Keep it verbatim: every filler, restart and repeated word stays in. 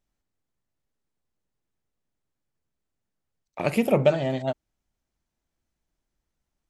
اكيد ربنا يعني.